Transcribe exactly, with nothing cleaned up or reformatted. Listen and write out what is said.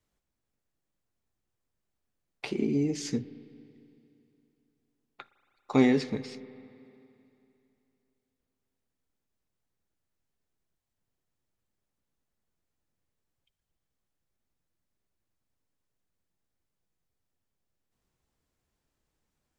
Que isso? Conheço, conheço.